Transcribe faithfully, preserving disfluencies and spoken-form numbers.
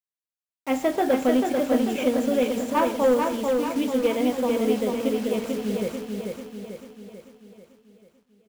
I settled the political conditions so that the South policies which we together have formulated could be executed.